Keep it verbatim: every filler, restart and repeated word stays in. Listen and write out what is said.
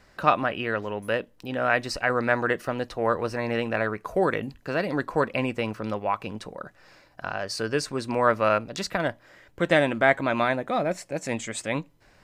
caught my ear a little bit. You know, I just, I remembered it from the tour. It wasn't anything that I recorded, because I didn't record anything from the walking tour. Uh, so this was more of a, I just kind of put that in the back of my mind, like, oh, that's that's interesting.